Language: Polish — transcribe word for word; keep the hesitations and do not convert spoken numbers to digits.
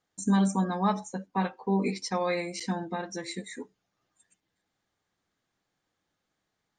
Zmarzła na ławce w parku i chciało jej się bardzo siusiu.